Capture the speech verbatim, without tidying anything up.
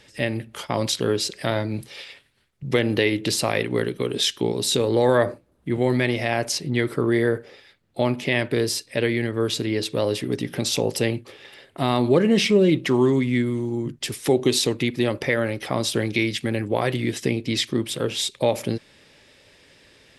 and counselors um, when they decide where to go to school. So Laura, you wore many hats in your career on campus, at a university, as well as with your consulting. Um, what initially drew you to focus so deeply on parent and counselor engagement, and why do you think these groups are often